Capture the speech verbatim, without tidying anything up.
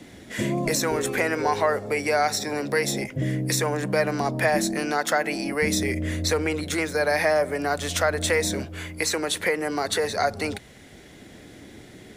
It's so much pain in my heart, but yeah, I still embrace it. It's so much bad in my past, and I try to erase it. So many dreams that I have, and I just try to chase them. It's so much pain in my chest, I think